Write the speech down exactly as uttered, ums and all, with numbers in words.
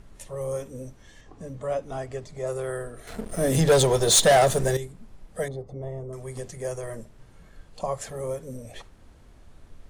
through it, and, and Brett and I get together. Uh, he does it with his staff, and then he brings it to me, and then we get together and talk through it. And